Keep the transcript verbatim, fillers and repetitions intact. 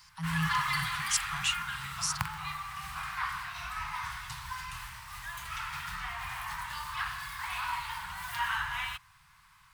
I laid down the paintbrush and mused.